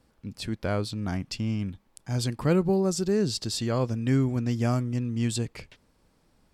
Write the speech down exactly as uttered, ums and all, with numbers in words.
in two thousand nineteen. As incredible as it is to see all the new and the young in music,